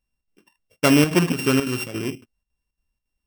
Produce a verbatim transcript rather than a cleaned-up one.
También por cuestiones de salud.